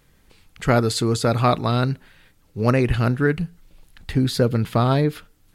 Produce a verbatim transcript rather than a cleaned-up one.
Try the suicide hotline, one eight hundred two seven five